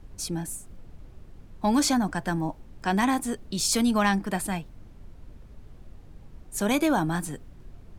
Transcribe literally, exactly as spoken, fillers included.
します。保護者の方も必ず一緒にご覧ください。それではまず、